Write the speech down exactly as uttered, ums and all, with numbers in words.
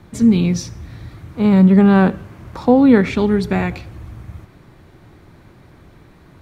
and knees, and you're gonna pull your shoulders back